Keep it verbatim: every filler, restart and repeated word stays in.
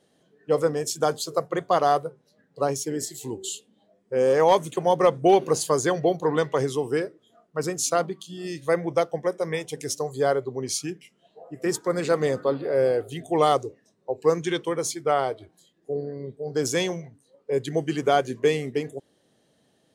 e, obviamente, a cidade precisa estar preparada para receber esse fluxo. É, é óbvio que é uma obra boa para se fazer, é um bom problema para resolver, mas a gente sabe que vai mudar completamente a questão viária do município e ter esse planejamento é, vinculado ao plano diretor da cidade, com, com um desenho é, de mobilidade bem, bem